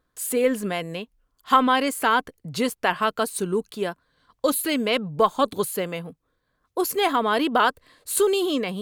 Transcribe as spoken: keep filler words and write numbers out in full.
Salesman ने हमारे साथ जिस तरह का सलूक किया उससे मैं बहुत गुस्से में हूँ। उसने हमारी बात सुनी ही नहीं।